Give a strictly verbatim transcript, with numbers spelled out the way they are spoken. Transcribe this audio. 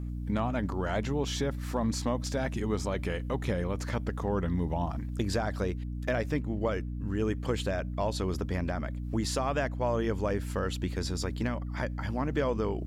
not a gradual shift from Smokestack. It was like a, okay, let's cut the cord and move on. Exactly. And I think what really pushed that also was the pandemic. We saw that quality of life first because it was like, you know, I, I want to be able to